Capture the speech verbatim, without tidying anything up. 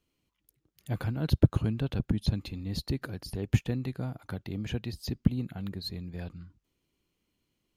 Er kann als Begründer der Byzantinistik als selbstständiger akademischer Disziplin angesehen werden.